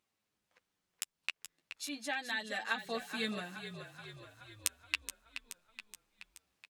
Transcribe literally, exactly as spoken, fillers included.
Tsi dzana le afɔfie me.